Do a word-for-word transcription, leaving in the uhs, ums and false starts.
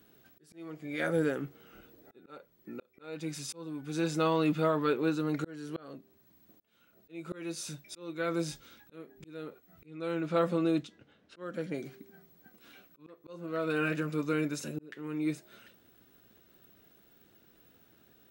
This anyone can gather them. Not, not, not it takes a soul to possess not only power, but wisdom and courage as well. Any courageous soul gathers them, can learn a powerful new sword technique. Both my brother and I dreamt of learning this technique in one youth.